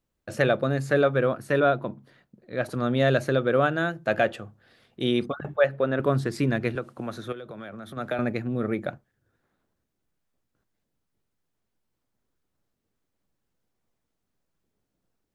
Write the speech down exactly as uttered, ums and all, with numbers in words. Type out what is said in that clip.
selva, pones selva, pero, selva, con- gastronomía de la selva peruana, tacacho. Y puedes, puedes poner con cecina, que es lo, como se suele comer, ¿no? Es una carne que es muy rica.